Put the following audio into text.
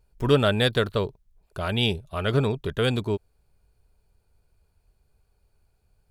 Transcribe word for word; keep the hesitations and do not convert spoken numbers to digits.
ఎప్పుడూ నన్నే తిడ్తావ్ కాని అనఘను తిట్టవెందుకు?